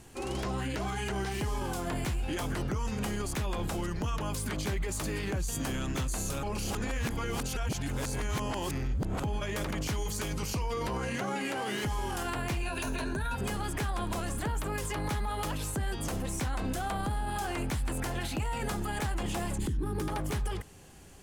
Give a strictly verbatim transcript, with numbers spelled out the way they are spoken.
Ой-ой-ой-ой, я влюблен в нее с головой. Мама, встречай гостей, я с ней на Шанель поет шашник Освен. А я кричу всей душой. Ой-ой-ой-ой, я влюблена в него с головой. Здравствуйте, мама, ваш сын теперь со мной. Ты скажешь ей, нам пора бежать. Мама в ответ только